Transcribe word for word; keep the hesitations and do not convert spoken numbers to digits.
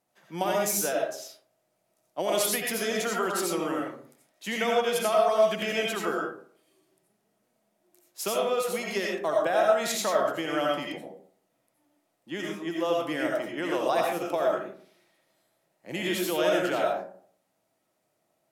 mindsets. I want to speak to the introverts in the room. Do you know it is not wrong to be an introvert? Some of us, we get our batteries charged being around people. You, you love being around people. You're the life of the party. And you just feel energized.